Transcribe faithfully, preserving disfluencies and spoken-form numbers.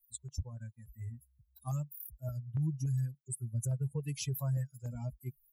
इसको छुआरा कहते हैं। आप दूध जो है उसमें वज़ात खुद एक शिफा है। अगर आप एक